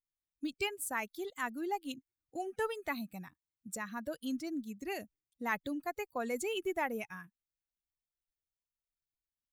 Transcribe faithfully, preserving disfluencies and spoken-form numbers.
ᱢᱤᱫᱴᱟᱝ ᱥᱟᱭᱠᱮᱞ ᱟᱹᱜᱩᱭ ᱞᱟᱹᱜᱤᱫ ᱩᱢᱴᱟᱹᱣᱤᱧ ᱛᱟᱦᱮᱸ ᱠᱟᱱᱟ ᱡᱟᱦᱟᱸ ᱫᱚ ᱤᱧᱨᱮᱱ ᱜᱤᱫᱽᱨᱟᱹ ᱞᱟᱹᱴᱩᱢ ᱠᱟᱛᱮ ᱠᱚᱞᱮᱡᱽᱼᱮ ᱤᱫᱤ ᱫᱟᱲᱮᱭᱟᱜᱼᱟ ᱾